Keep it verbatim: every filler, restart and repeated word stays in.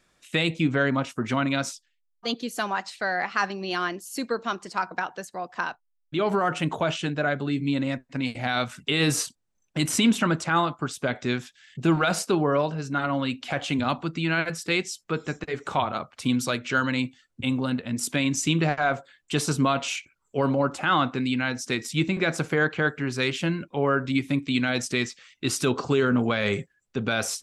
Thank you very much for joining us. Thank you so much for having me on. Super pumped to talk about this World Cup. The overarching question that I believe me and Anthony have is, it seems from a talent perspective, the rest of the world is not only catching up with the United States, but that they've caught up. Teams like Germany, England, and Spain seem to have just as much or more talent than the United States. Do you think that's a fair characterization, or do you think the United States is still clear and away the best